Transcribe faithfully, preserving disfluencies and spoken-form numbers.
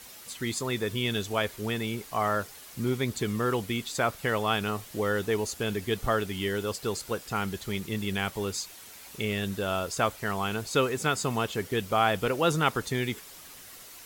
recently that he and his wife Winnie are moving to Myrtle Beach, South Carolina, where they will spend a good part of the year. They'll still split time between Indianapolis and uh, South Carolina. So it's not so much a goodbye, but it was an opportunity